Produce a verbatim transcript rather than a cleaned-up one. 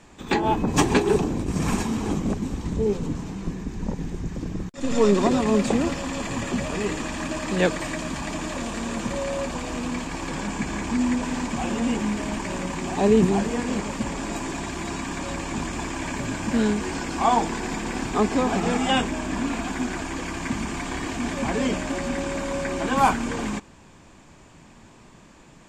Toujours une grande aventure. Yep. Allez, vous. Hmm. Oh. Encore. Allez, allez, allez, va.